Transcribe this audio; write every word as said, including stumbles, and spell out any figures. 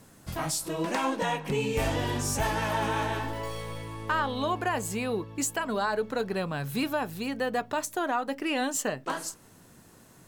Pastoral da Criança. Alô Brasil, está no ar o programa Viva a Vida da Pastoral da Criança. Pas-